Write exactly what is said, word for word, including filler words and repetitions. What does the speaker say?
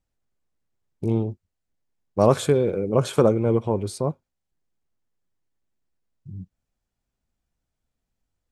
امم مالكش مالكش في الاجنبي خالص، صح؟